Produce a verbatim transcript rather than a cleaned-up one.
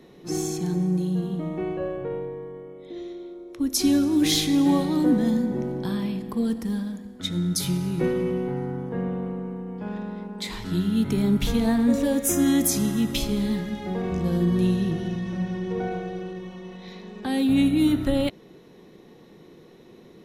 想你，不就是我们爱过的证据？差一点骗了自己，骗了你。爱与被